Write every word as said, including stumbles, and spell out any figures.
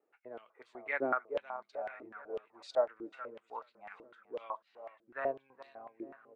you know, if we get up and, uh, you know, we start a routine of working out, well, then, you know, we